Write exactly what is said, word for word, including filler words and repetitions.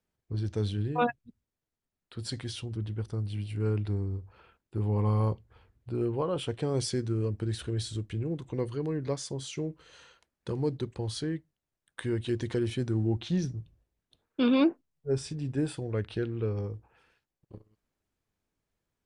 Aux États-Unis, Ouais. toutes ces questions de liberté individuelle, de, de voilà, de voilà, chacun essaie de un peu d'exprimer ses opinions. Donc on a vraiment eu l'ascension d'un mode de pensée que- qui a été qualifié de wokisme. Mhm. Euh, C'est l'idée selon laquelle euh,